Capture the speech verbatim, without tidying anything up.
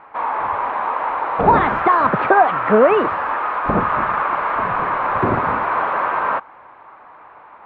What a stop! Good grief!